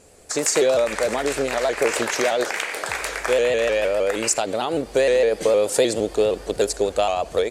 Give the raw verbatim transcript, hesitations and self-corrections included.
Știți pe Marius Mihalaică Oficial pe Instagram, pe Facebook puteți căuta proiect.